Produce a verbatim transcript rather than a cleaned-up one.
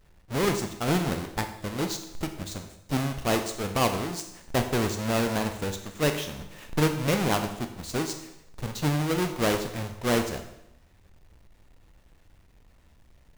nor is it only at the least thickness of thin plates or above others that there is no manifest reflection, but at many other thicknesses continually greater and greater.